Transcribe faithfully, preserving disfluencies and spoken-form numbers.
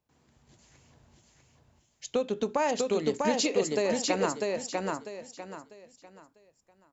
Что ты тупая, что ли? Включи СТС канал.